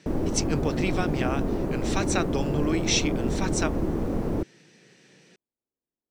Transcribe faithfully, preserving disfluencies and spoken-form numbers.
împotriva mea în fața Domnului și în fața